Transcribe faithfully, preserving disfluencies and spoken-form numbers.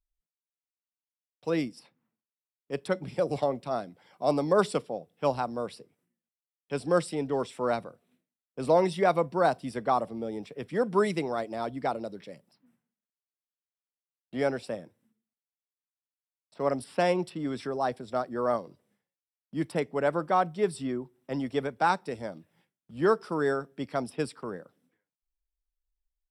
Please. It took me a long time. On the merciful, he'll have mercy. His mercy endures forever. As long as you have a breath, he's a God of a million. Ch- if you're breathing right now, you got another chance. Do you understand? So what I'm saying to you is your life is not your own. You take whatever God gives you and you give it back to him. Your career becomes his career.